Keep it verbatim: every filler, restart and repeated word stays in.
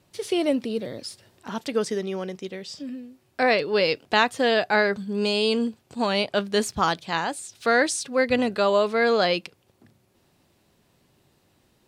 To see it in theaters. I'll have to go see the new one in theaters. Mm-hmm. All right, wait. Back to our main point of this podcast. First, we're going to go over, like,